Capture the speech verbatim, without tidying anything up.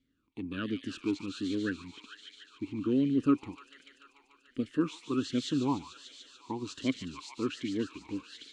And now that this business is arranged, we can go on with our talk. But first, let us have some wine, for all this talking is thirsty work at best.